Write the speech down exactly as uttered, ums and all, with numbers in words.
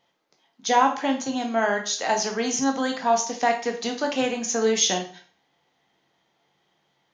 Job printing emerged as a reasonably cost-effective duplicating solution.